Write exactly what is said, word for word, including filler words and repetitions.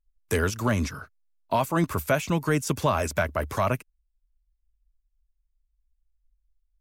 there's Grainger, offering professional-grade supplies backed by product